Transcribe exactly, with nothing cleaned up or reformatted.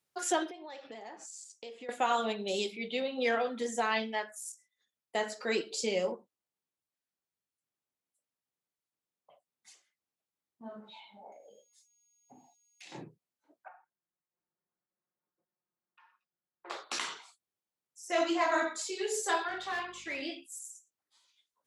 something like this, if you're following me. If you're doing your own design, that's that's great too. Okay. So we have our two summertime treats.